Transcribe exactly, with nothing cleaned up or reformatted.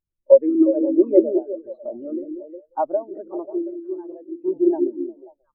o de un número muy elevado de españoles, habrá un reconocimiento, una gratitud y una medida.